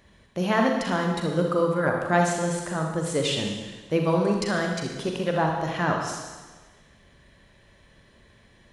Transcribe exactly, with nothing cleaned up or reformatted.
They haven't time to look over a priceless composition. They've only time to kick it about the house.